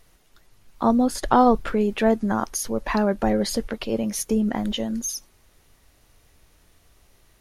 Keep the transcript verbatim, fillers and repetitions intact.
Almost all pre-dreadnoughts were powered by reciprocating steam engines.